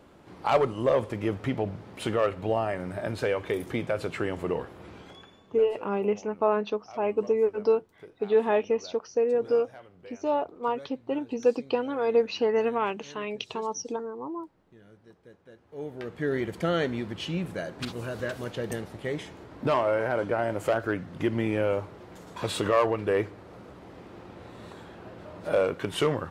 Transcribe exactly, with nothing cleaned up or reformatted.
I would love to give people cigars blind and, and say, okay, Pete, that's a Triunfador. Ailesine falan çok saygı duyuyordu. Çocuğu herkes çok seviyordu. Pizza marketlerin, pizza dükkanların öyle bir şeyleri vardı sanki, tam hatırlamıyorum ama. Over a period of time, you've achieved that. People have that much identification. No, I had a guy in the factory give me a, a cigar one day. A consumer,